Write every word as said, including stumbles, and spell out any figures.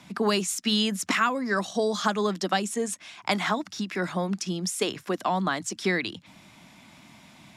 Breakaway speeds, power your whole huddle of devices, and help keep your home team safe with online security.